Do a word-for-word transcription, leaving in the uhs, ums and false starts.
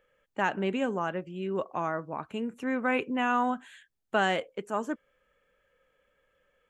that maybe a lot of you are walking through right now, but it's also